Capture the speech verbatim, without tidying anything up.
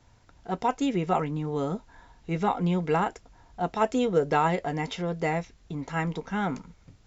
a party without renewal, without new blood, a party will die a natural death in time to come